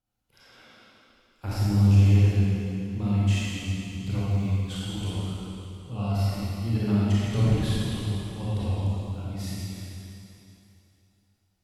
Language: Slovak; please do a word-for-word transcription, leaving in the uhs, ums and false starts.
Asi možno, že jeden maličký, drobný skutok lásky, jeden maličký dobrý skutok od toho, aby si